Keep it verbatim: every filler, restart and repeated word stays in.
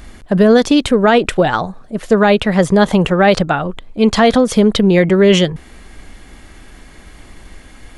Ability to write well, if the writer has nothing to write about, entitles him to mere derision.